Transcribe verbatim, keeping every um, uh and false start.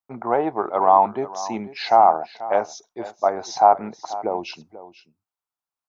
Gravel around it seemed charred, as if by a sudden explosion.